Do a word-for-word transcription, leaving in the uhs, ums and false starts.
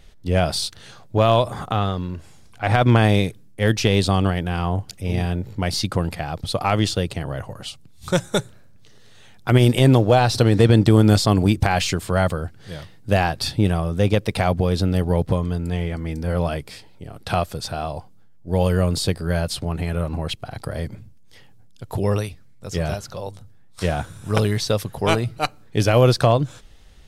Yes. Well, um, I have my Air J's on right now and my Seacorn cap. So obviously I can't ride a horse. I mean, in the West, I mean, they've been doing this on wheat pasture forever. Yeah. That, you know, they get the cowboys and they rope them and they, I mean, they're like, you know, tough as hell. Roll your own cigarettes, one-handed on horseback, right? A Corley. That's yeah. what that's called. Yeah. Roll yourself a Corley. Is that what it's called?